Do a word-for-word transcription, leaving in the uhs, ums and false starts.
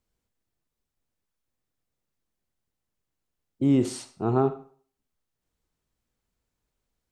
Isso, aham.